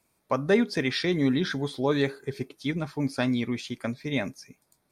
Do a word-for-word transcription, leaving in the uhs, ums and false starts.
поддаются решению лишь в условиях эффективно функционирующей Конференции.